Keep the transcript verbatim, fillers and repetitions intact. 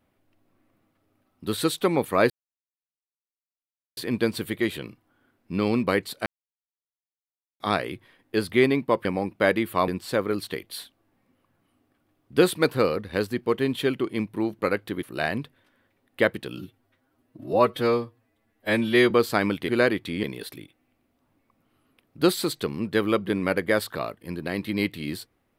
The system of rice intensification, known by its I, is gaining popularity among paddy farmers in several states. This method has the potential to improve productivity of land, capital, water, and labor simultaneously. This system, developed in Madagascar in the nineteen eighties,